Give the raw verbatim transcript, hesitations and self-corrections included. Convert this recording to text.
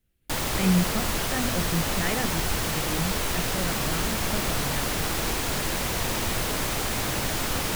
Einen Kopfstand auf dem Schneidersitz zu gewinnen, erfordert wahre Körperstärke.